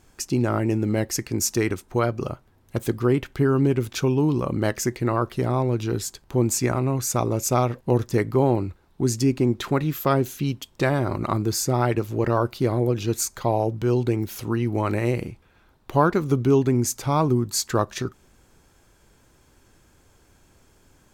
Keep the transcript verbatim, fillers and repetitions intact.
sixty-nine in the Mexican state of Puebla. At the Great Pyramid of Cholula, Mexican archaeologist Ponciano Salazar Ortegon was digging twenty-five feet down on the side of what archaeologists call Building three one A. Part of the building's talud structure